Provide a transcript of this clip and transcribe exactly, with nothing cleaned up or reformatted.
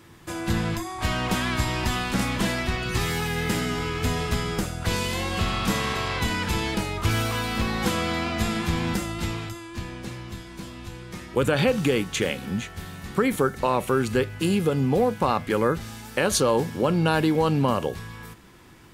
With a headgate change, Priefert offers the even more popular S O one ninety-one model.